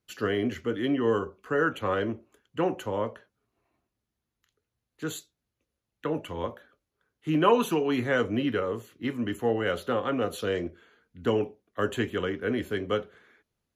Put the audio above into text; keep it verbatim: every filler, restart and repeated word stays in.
strange, but in your prayer time, don't talk. Just don't talk. He knows what we have need of, even before we ask. Now, I'm not saying don't articulate anything, but